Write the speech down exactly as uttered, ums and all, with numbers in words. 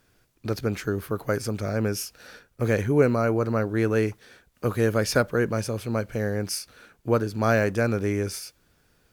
that's been true for quite some time is, okay, who am I? What am I really? Okay, if I separate myself from my parents, what is my identity? Is